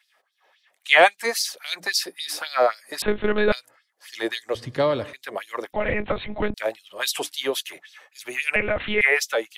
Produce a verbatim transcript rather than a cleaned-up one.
que antes, antes esa, esa enfermedad se le diagnosticaba a la gente mayor de cuarenta, cincuenta años, ¿no? Estos tíos que vivían en la fiesta y que